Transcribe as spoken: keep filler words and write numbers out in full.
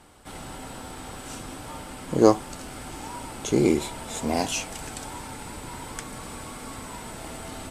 There you go. Jeez, snatch.